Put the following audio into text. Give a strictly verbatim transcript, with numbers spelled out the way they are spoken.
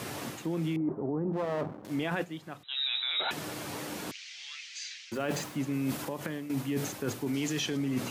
flohen die Rohingya mehrheitlich nach. Seit diesen Vorfällen wird das burmesische Militär